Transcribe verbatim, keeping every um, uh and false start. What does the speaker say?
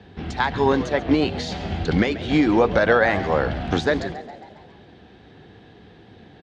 Tackle and techniques to make you a better angler. Presented.